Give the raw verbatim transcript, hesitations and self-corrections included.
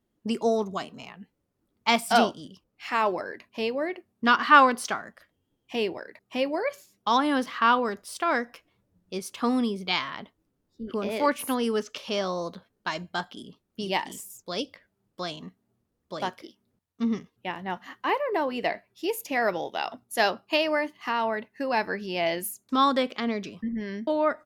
The old white man. S D E. Oh, Howard. Hayward? Not Howard Stark. Hayward. Hayworth? All I know is Howard Stark is Tony's dad, he who is. unfortunately was killed by Bucky. Bucky. Yes. Blake? Blaine. Blake. Bucky. Mm-hmm. Yeah, no. I don't know either. He's terrible, though. So, Hayworth, Howard, whoever he is. Small dick energy. Mm-hmm. For